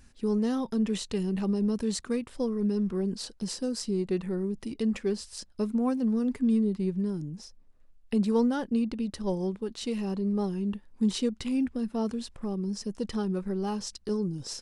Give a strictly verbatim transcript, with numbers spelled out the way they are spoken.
You will now understand how my mother's grateful remembrance associated her with the interests of more than one community of nuns, and you will not need to be told what she had in mind when she obtained my father's promise at the time of her last illness.